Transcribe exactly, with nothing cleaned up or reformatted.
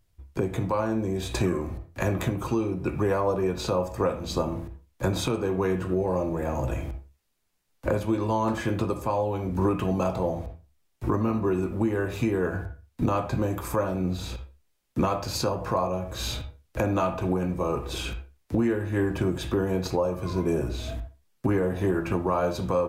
They combine these two and conclude that reality itself threatens them, and so they wage war on reality. As we launch into the following brutal metal, remember that we are here not to make friends, not to sell products, and not to win votes. We are here to experience life as it is. We are here to rise above